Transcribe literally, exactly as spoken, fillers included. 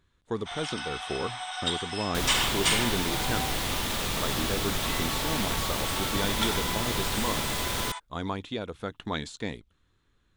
For the present, therefore, I was obliged to abandon the attempt. I endeavored to console myself with the idea that by this month I might yet effect my escape.